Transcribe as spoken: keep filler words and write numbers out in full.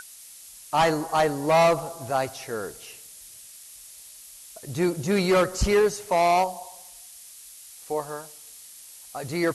I, I love thy church. Do, do your tears fall for her? Uh, do your